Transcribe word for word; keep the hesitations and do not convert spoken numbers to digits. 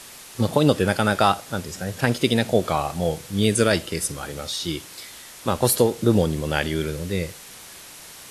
まあ、こういうのってなかなか、なんていうんですかね、短期的な効果はもう見えづらいケースもありますし、まあ、コスト部門にもなり得るので、